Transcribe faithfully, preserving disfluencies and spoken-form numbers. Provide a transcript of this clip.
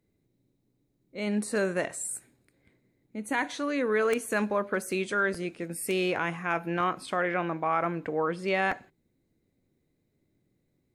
into this. It's actually a really simpler procedure. As you can see, I have not started on the bottom doors yet.